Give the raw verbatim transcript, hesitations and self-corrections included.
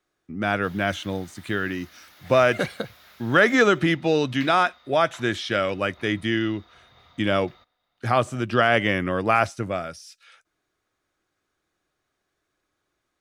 matter of national security, but regular people do not watch this show like they do, you know, House of the Dragon or Last of Us.